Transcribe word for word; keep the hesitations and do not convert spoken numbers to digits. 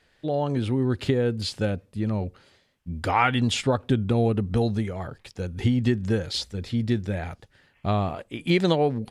long as we were kids that, you know, God instructed Noah to build the ark, that he did this, that he did that. Uh, even though